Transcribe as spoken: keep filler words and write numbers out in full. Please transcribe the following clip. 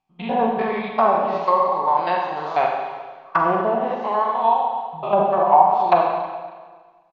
You know, very uh, historical romances are like kind of historical, but they're also like